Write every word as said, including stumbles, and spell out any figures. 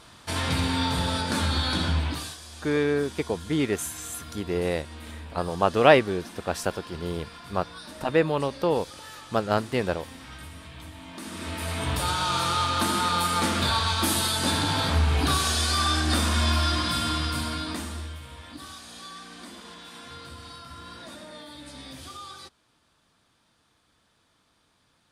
僕結構ビール好きで、あのまあドライブとかした時に、まあ食べ物と、まあなんて言うんだろう、